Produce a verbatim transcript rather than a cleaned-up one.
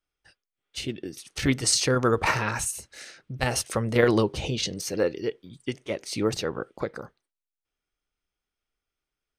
to through the server path best from their location so that it, it gets your server quicker.